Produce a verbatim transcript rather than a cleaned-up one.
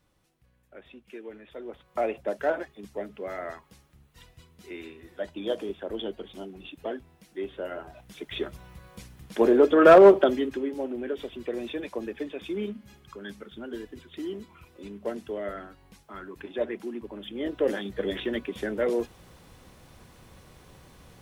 Así que bueno, es algo a destacar en cuanto a eh, la actividad que desarrolla el personal municipal de esa sección. Por el otro lado, también tuvimos numerosas intervenciones con Defensa Civil, con el personal de Defensa Civil, en cuanto a, a lo que ya es de público conocimiento, las intervenciones que se han dado